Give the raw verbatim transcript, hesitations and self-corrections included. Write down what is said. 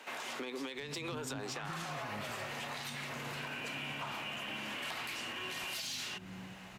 每每个人经过都转一下。